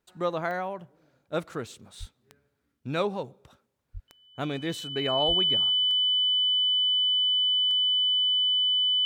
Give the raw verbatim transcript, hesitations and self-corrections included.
Brother Harold, of Christmas. No hope. I mean, this would be all we got.